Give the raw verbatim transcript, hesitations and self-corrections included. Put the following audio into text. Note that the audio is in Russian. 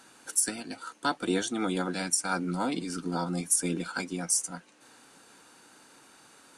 целях по-прежнему является одной из главных целей Агентства.